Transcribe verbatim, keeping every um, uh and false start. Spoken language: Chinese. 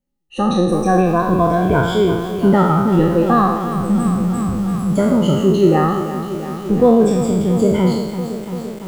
双城总教练瓦特保德表示，听到防护员回报，将动手术治疗。不过目前前程见探